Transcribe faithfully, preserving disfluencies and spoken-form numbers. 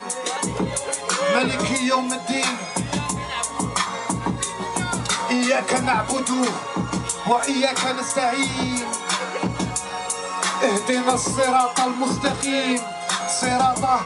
ملك يوم الدين إياك نعبد وإياك نستعين اهدنا الصراط المستقيم صراط